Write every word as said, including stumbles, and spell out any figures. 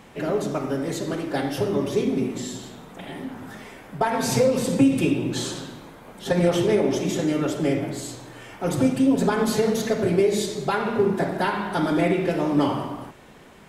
que els verdaders americans són els indis. Van ser els vikings, senyors meus i senyores meves. Els vikings van ser els que primers van contactar amb Amèrica del Nord.